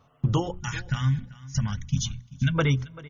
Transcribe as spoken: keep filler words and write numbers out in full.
दो अहकाम समाअत कीजिए। नंबर एक,